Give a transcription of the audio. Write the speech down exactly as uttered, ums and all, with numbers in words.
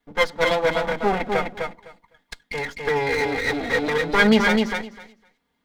después la de la República, este, el, el, el evento de misa,